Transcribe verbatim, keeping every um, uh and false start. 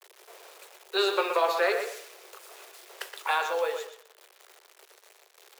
This has been Boss Dave. As always,